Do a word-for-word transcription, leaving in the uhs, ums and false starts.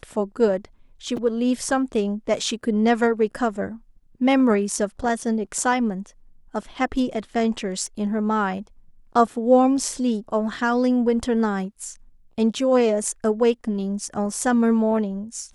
for good, she would leave something that she could never recover. Memories of pleasant excitement, of happy adventures in her mind, of warm sleep on howling winter nights, and joyous awakenings on summer mornings.